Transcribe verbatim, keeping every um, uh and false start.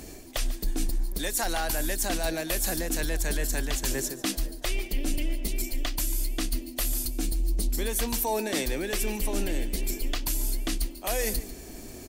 Let's alana, let's alana, let's let's let's let's let's let's. Mele simfonele, mele simfonele. Ay.